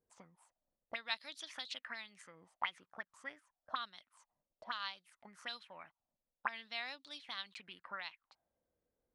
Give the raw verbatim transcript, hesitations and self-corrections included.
instance. The records of such occurrences as eclipses, comets, tides, and so forth are invariably found to be correct.